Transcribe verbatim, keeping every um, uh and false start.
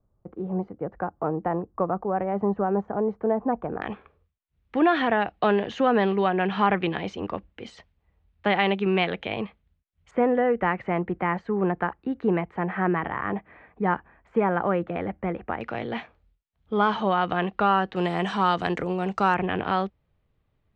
ihmiset, jotka on tämän kovakuoriaisen Suomessa onnistuneet näkemään. Punahärä on Suomen luonnon harvinaisin koppis, tai ainakin melkein. Sen löytääkseen pitää suunnata ikimetsän hämärään ja siellä oikeille pelipaikoille. Lahoavan, kaatuneen haavanrungon kaarnan alta